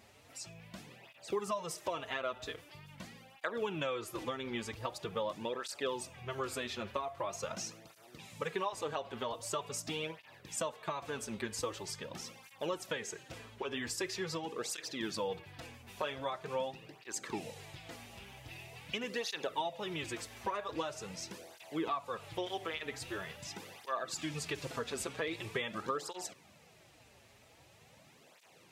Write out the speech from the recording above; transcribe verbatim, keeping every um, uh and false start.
So what does all this fun add up to? Everyone knows that learning music helps develop motor skills, memorization, and thought process. But it can also help develop self-esteem, self-confidence, and good social skills. And let's face it, whether you're six years old or sixty years old, playing rock and roll is cool. In addition to All Play Music's private lessons, we offer a full band experience where our students get to participate in band rehearsals,